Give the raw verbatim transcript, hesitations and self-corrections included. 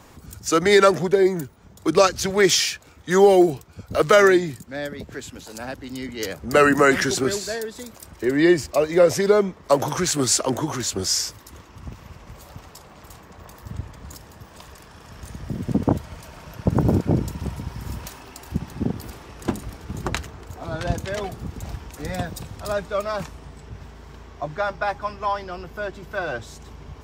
So me and Uncle Dean would like to wish you all a very... Merry Christmas and a Happy New Year. Merry, Merry Uncle Christmas. Bill there, is he? Here he is. You going to see them? Uncle Christmas, Uncle Christmas. Hello there, Bill. Yeah. Hello, Donna. I'm going back online on the thirty-first.